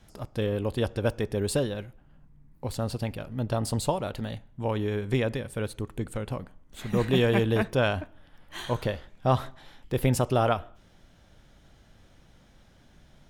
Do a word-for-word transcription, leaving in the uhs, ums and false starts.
att det låter jättevettigt det du säger. Och sen så tänker jag, men den som sa det här till mig var ju vd för ett stort byggföretag. Så då blir jag ju lite, okej, okay, ja, det finns att lära.